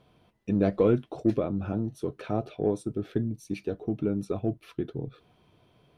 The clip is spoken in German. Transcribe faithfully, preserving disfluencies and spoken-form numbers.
In der Goldgrube am Hang zur Karthause befindet sich der Koblenzer Hauptfriedhof.